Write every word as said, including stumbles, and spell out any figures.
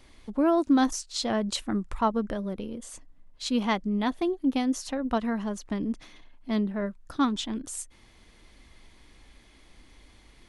The world must judge from probabilities. She had nothing against her but her husband and her conscience.